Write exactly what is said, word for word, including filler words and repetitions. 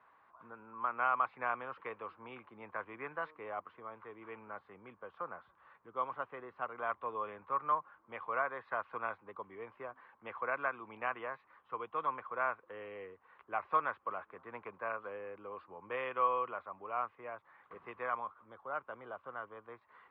nada más y nada menos que dos mil quinientas viviendas, que aproximadamente viven unas seis mil personas. Lo que vamos a hacer es arreglar todo el entorno, mejorar esas zonas de convivencia, mejorar las luminarias, sobre todo mejorar eh, las zonas por las que tienen que entrar eh, los bomberos, las ambulancias, etcétera, mejorar también las zonas verdes.